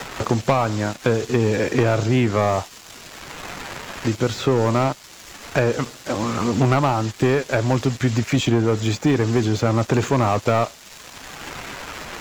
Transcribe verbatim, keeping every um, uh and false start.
compagna e, e, e arriva di persona, è, è un, un amante è molto più difficile da gestire. Invece se è una telefonata